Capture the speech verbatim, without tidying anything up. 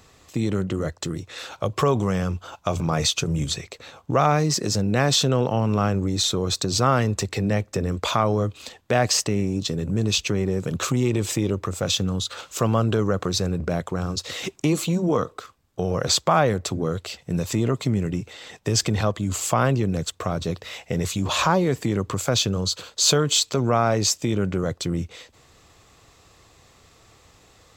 Theater Directory, a program of Maestra Music. RISE is a national online resource designed to connect and empower backstage and administrative and creative theater professionals from underrepresented backgrounds. If you work or aspire to work in the theater community, this can help you find your next project. And if you hire theater professionals, search the RISE Theater Directory